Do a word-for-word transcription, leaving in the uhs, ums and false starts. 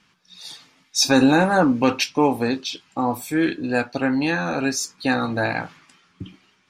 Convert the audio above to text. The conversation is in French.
Svetlana Bojković en fut la première récipiendaire.